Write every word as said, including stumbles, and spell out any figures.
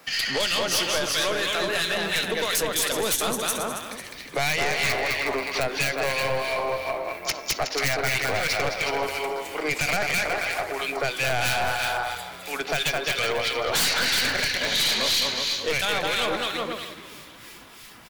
Bueno, superflore taldearen gertukoak zaituztegu, ez da? Bai, bueno, taldeako asturiarrak, estazko urnitarrak, urun taldea, urun taldea galtzeko dugu. Eta, bueno,